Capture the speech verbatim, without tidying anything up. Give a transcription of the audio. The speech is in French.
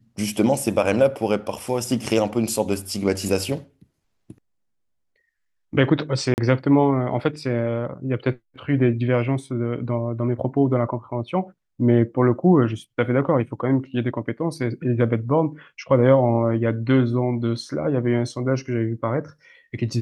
Justement, ces barèmes-là pourraient parfois aussi créer un peu une sorte de stigmatisation. Ben écoute, c'est exactement. euh, En fait, c'est, euh, il y a peut-être eu des divergences de- dans, dans mes propos ou dans la compréhension, mais pour le coup, euh, je suis tout à fait d'accord. Il faut quand même qu'il y ait des compétences. Et Elisabeth Borne, je crois d'ailleurs, en- il y a deux ans de cela, il y avait eu un sondage que j'avais vu paraître et qui